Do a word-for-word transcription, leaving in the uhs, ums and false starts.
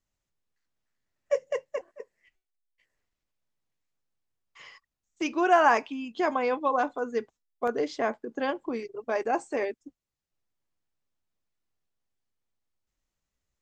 Segura lá, que, que amanhã eu vou lá fazer. Pode deixar, fica tranquilo, vai dar certo.